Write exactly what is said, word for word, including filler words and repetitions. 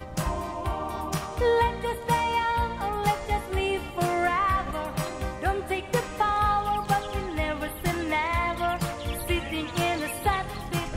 Let's just stay young or let's just live forever. Don't take the power, but you never say never. Sitting in the sun,